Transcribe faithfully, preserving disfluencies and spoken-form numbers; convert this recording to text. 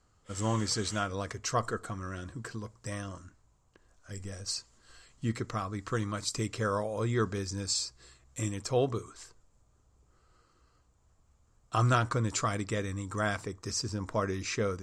As long as there's not like a trucker coming around who could look down, I guess, you could probably pretty much take care of all your business in a toll booth. I'm not going to try to get any graphic. This isn't part of the show.